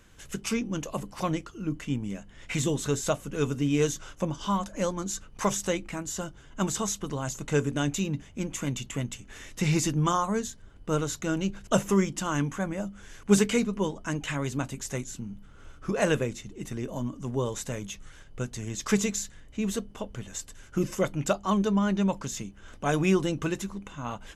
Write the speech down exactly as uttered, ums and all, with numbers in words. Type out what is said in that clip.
for treatment of chronic leukemia. He's also suffered over the years from heart ailments, prostate cancer, and was hospitalised for COVID nineteen in twenty twenty. To his admirers, Berlusconi, a three-time premier, was a capable and charismatic statesman who elevated Italy on the world stage. But to his critics, he was a populist who threatened to undermine democracy by wielding political power